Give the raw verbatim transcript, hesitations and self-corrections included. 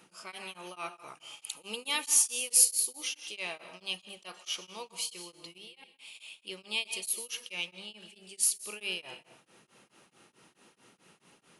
дыхания лака. У меня все сушки, у меня их не так уж и много, всего две. И у меня эти сушки, они в виде спрея.